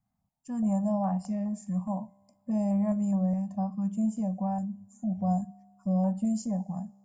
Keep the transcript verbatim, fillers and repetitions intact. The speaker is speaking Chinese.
这年的晚些时候被任命为团和军械官副官和军械官。